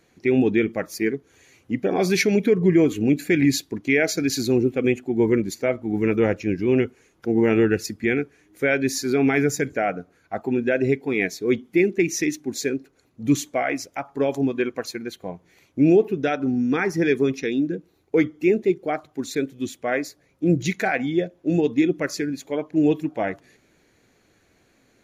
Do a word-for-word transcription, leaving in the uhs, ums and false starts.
tem um modelo parceiro, e para nós deixou muito orgulhoso, muito feliz, porque essa decisão, juntamente com o governo do estado, com o governador Ratinho Júnior, com o governador Darcy Piana, foi a decisão mais acertada. A comunidade reconhece, oitenta e seis por cento dos pais aprovam o modelo parceiro da escola. E um outro dado mais relevante ainda, oitenta e quatro por cento dos pais indicaria um modelo parceiro da escola para um outro pai.